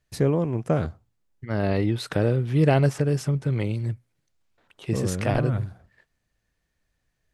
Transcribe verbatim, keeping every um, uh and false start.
Barcelona, não tá? Aí os caras virar na seleção também, né? Porque Pô, esses caras, é.